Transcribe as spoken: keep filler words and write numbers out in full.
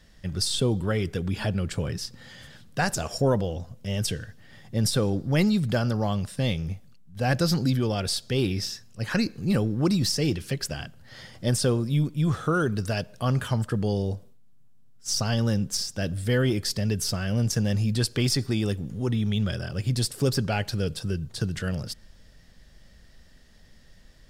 It was so great that we had no choice. That's a horrible answer. And so when you've done the wrong thing, that doesn't leave you a lot of space. Like, how do you, you know, what do you say to fix that? And so you, you heard that uncomfortable silence, that very extended silence. And then he just basically like, what do you mean by that? Like he just flips it back to the, to the, to the journalist.